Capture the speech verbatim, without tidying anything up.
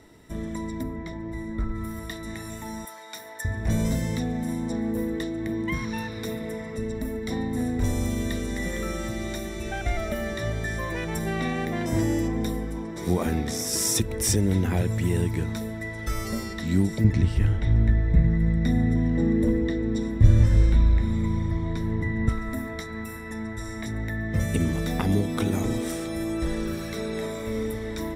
Wo ein siebzehneinhalbjähriger Jugendlicher im Amoklauf